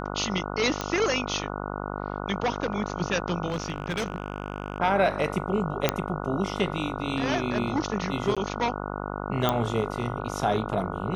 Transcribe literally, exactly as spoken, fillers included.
time excelente. Não importa muito se você é tão bom assim, entendeu? Cara, é tipo um é tipo booster de... de... É, é booster de, de jogo de futebol. Não, gente, isso aí pra mim